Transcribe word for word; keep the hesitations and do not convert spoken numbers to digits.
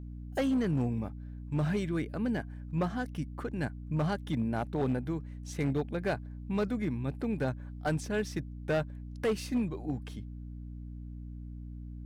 ꯑꯩꯅ ꯅꯣꯡꯃ ꯃꯍꯩꯔꯣꯏ ꯑꯃꯅ ꯃꯍꯥꯛꯀꯤ ꯈꯨꯠꯅ ꯃꯍꯥꯛꯀꯤ ꯅꯥꯇꯣꯟ ꯑꯗꯨ ꯁꯦꯡꯗꯣꯛꯂꯒ ꯃꯗꯨꯒꯤ ꯃꯇꯨꯡꯗ ꯑꯟꯁꯔ ꯁꯤꯠꯇ ꯇꯩꯁꯤꯟꯕ ꯎꯈꯤ꯫